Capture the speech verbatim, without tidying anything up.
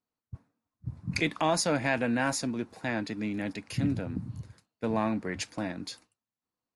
It also had an assembly plant in the United Kingdom, the Longbridge plant.